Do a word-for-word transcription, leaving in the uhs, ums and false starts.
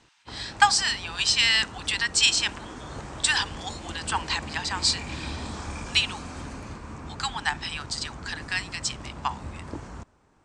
倒是有一些我觉得界限不模糊，就是很模糊的状态，比较像是，例如我跟我男朋友之间，我可能跟一个姐妹抱怨，